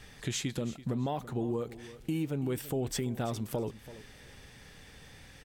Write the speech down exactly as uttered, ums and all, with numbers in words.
because she's done remarkable work even with fourteen thousand followers.